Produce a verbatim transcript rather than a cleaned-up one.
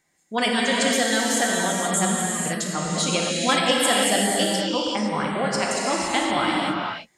one eight hundred, two seven zero, seven one one seven, confidential help in Michigan, one eight seven seven, eight, HOPE-N Y, or text HOPE-N Y.